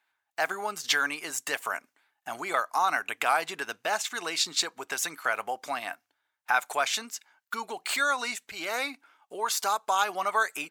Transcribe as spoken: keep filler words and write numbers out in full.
Everyone's journey is different, and we are honored to guide you to the best relationship with this incredible plant. Have questions? Google Curaleaf P A or stop by one of our eight